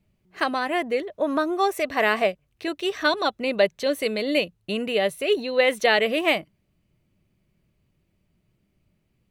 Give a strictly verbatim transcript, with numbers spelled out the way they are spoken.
हमारा दिल उमंगों से भरा है क्योंकि हम अपने बच्चों से मिलने इंडिया से यू एस जा रहे हैं।